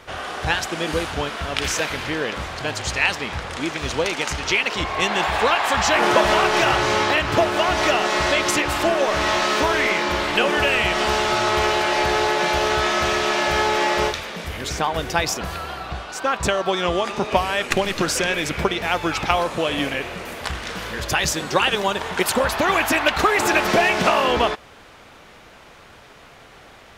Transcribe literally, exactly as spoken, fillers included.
Past the midway point of the second period. Spencer Stastny weaving his way against Janicki in the front for Jake Pivonka, and Pivonka makes it four three Notre Dame. Here's Colin Tyson. It's not terrible, you know, one for five, twenty percent is a pretty average power play unit. Here's Tyson driving one, it scores through, it's in the crease, and it's banged home.